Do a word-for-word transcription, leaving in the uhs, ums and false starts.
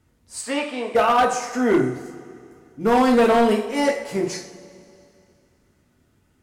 Seeking God's truth, knowing that only it can